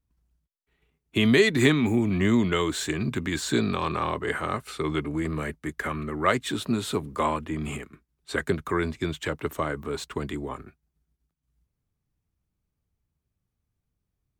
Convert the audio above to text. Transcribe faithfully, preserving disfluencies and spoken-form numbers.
He made him who knew no sin to be sin on our behalf, so that we might become the righteousness of God in him. Second Corinthians chapter five, verse twenty-one.